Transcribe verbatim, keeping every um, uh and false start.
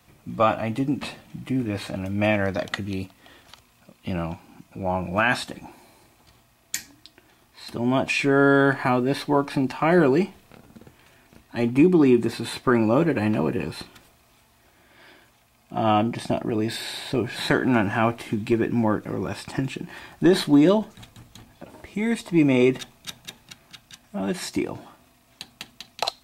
but I didn't do this in a manner that could be, you know, long-lasting. Still not sure how this works entirely. I do believe this is spring-loaded. I know it is. Uh, I'm just not really so certain on how to give it more or less tension. This wheel appears to be made, well, it's steel.